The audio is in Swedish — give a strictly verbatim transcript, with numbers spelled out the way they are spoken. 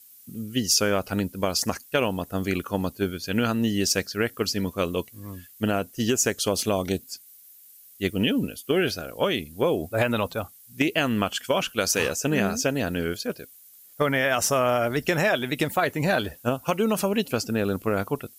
visar ju att han inte bara snackar om att han vill komma till U F C. Nu är han nio sex record, Simon Sköld, och mm. men när tio sex har slagit Diego Nunes, då är det så här, oj, wow. Det händer något, ja. Det är en match kvar skulle jag säga, sen är, mm. jag, sen är han i U F C typ. Hörrni, alltså vilken helg, vilken fighting-helg. Ja. Har du någon favorit förresten, Elin, på det här kortet?